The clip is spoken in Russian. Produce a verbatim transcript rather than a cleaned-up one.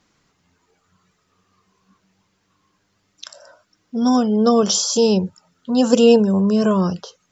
ноль ноль семь не время умирать